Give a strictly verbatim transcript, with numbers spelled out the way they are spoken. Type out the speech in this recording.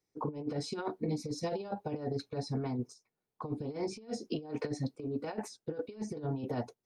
documentació necessària per a desplaçaments, conferències i altres activitats pròpies de la unitat.